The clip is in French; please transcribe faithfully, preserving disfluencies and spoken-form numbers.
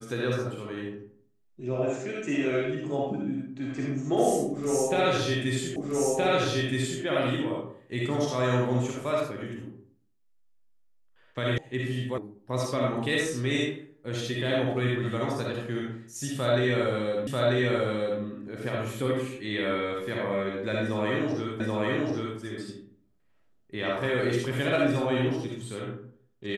C'est-à-dire ça, surveiller. Genre, est-ce que t'es euh, libre un peu de, de tes mouvements ou genre, Stage, euh, j'étais su- ou genre, Stage, j'étais super libre. Et quand je travaillais en grande surface, pas du tout. Fallait- Et puis, voilà, principalement caisse, mais euh, j'étais quand même employé polyvalent, c'est-à-dire que s'il fallait, euh, il fallait euh, faire du stock et euh, faire euh, de la mise en rayon, je le, mise en rayon, je le faisais aussi. Et après, euh, et je préférais la mise en rayon, j'étais tout seul.